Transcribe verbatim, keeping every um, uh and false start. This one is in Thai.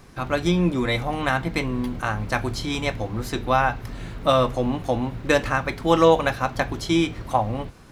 ครับแล้วยิ่งอยู่ในห้องน้ำที่เป็นอ่างจากุชิเนี่ยผมรู้สึกว่าเออผมผมเดินทางไปทั่วโลกนะครับจากุชิของ